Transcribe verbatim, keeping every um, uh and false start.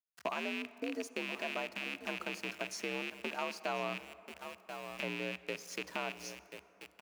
Vor allem fehlt es den Mitarbeitern an Konzentration und Ausdauer. Ende des Zitats.